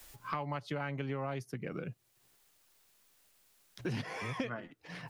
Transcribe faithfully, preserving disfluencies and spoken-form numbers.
how much you angle your eyes together. Right.